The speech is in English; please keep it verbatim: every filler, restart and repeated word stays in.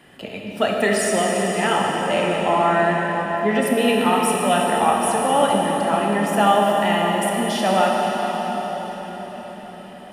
Okay, it's like they're slowing down. They are, you're just meeting obstacle after obstacle and you're doubting yourself, and this can show up